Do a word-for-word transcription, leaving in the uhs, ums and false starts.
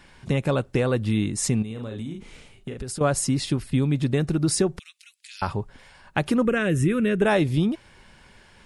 Tem aquela tela de cinema ali e a pessoa assiste o filme de dentro do seu próprio carro. Aqui no Brasil, né, drive-in